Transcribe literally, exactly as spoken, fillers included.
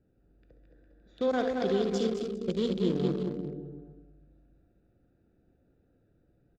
сорок третий регион.